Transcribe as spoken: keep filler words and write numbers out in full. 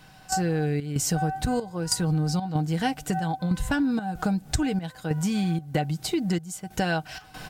Et ce retour sur nos ondes en direct dans Ondes Femmes, comme tous les mercredis d'habitude de dix-sept heures